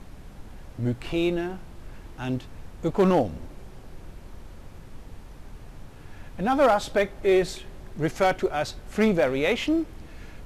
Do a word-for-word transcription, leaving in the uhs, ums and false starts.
Mykene, and Ökonom. Another aspect is referred to as free variation.